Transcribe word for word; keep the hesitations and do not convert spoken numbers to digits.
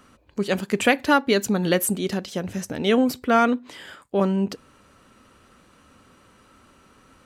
wo ich einfach getrackt habe. Jetzt meine letzten Diät hatte ich ja einen festen Ernährungsplan und